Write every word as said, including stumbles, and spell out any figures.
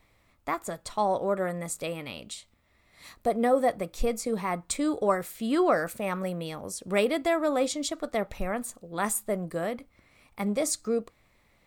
That's a tall order in this day and age. But know that the kids who had two or fewer family meals rated their relationship with their parents less than good, and this group